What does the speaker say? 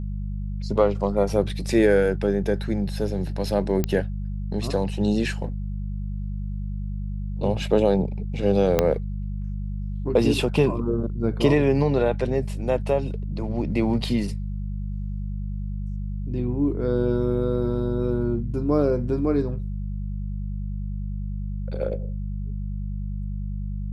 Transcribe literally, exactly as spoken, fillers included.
Je sais pas, je pensais à ça, parce que tu sais, euh, pas des Tatooine, tout ça, ça me fait penser un peu au Caire. Même si Hein? j'étais en Tunisie, je crois. Non, je sais Ok. pas, j'ai envie de- j'ai envie de- ouais. Ok, Vas-y, sur quel, euh, quel est d'accord. le nom de la planète natale de Wo- des Wookiees? Des où? Euh, Donne-moi, donne-moi les noms.